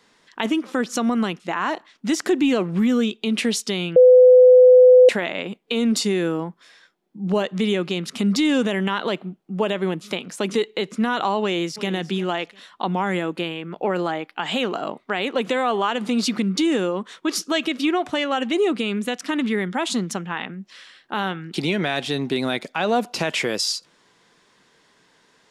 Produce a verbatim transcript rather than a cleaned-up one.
I think for someone like that, this could be a really interesting tray into what video games can do that are not like what everyone thinks. Like the, it's not always going to be like a Mario game or like a Halo, right? Like there are a lot of things you can do, which like if you don't play a lot of video games, that's kind of your impression sometimes. Um, can you imagine being like, I love Tetris.